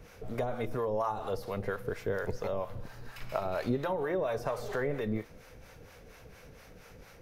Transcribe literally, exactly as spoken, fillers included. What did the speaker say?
got me through a lot this winter for sure. So uh, you don't realize how stranded you